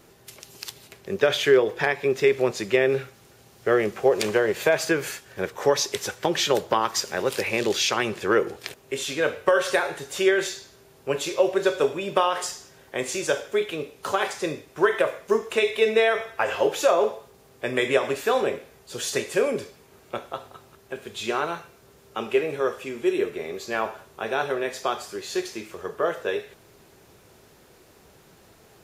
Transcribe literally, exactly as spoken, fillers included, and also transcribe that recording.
Industrial packing tape, once again, very important and very festive. And of course, it's a functional box. I let the handle shine through. Is she gonna burst out into tears when she opens up the wee box and sees a freaking Claxton brick of fruitcake in there? I hope so. And maybe I'll be filming, so stay tuned. And for Gianna, I'm getting her a few video games. Now, I got her an Xbox three sixty for her birthday.